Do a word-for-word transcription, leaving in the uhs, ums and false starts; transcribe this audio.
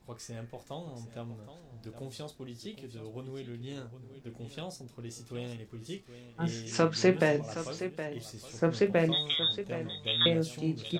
Je crois que c'est important en termes de confiance politique, de renouer le lien de confiance entre les citoyens et les politiques. सबसे पहले सबसे पहले सबसे पहले सबसे पहले